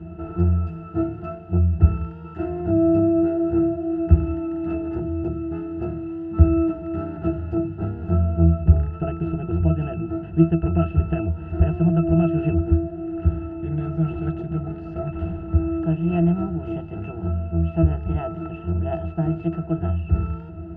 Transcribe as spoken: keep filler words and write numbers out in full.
Rekli su me, gospodine, vi ste promašili temu. Pa ja sam onda promašio život. I ne znam šta će da bude sam. Kaže, ja ne mogu šta te čuvam. Šta da ti radi, kaže, snaži se kako znaš.